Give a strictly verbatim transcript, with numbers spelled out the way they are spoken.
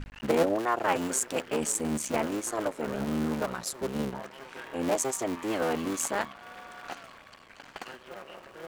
de una raíz que esencializa lo femenino y lo masculino. En ese sentido, Elisa